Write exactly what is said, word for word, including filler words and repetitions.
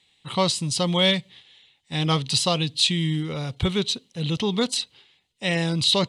podcast in some way, and I've decided to uh, pivot a little bit and start